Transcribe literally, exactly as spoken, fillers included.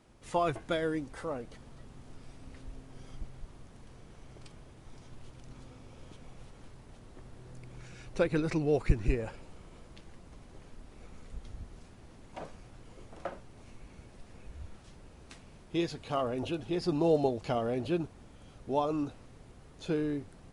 five bearing crate. Take a little walk in here. Here's a car engine. Here's a normal car engine. One, two,